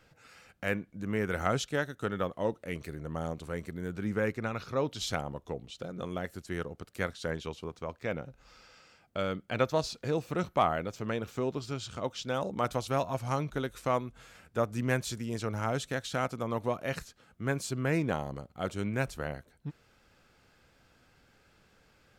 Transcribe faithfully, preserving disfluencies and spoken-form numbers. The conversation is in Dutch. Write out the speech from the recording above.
En de meerdere huiskerken kunnen dan ook één keer in de maand of één keer in de drie weken naar een grote samenkomst. Hè? Dan lijkt het weer op het kerk zijn zoals we dat wel kennen. Um, en dat was heel vruchtbaar en dat vermenigvuldigde zich ook snel. Maar het was wel afhankelijk van dat die mensen die in zo'n huiskerk zaten dan ook wel echt mensen meenamen uit hun netwerk.